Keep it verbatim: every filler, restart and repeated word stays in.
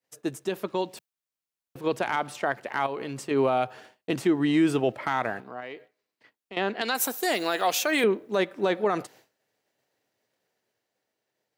that's difficult to, difficult to abstract out into a, into a reusable pattern, right? And and that's the thing. Like I'll show you like like what I'm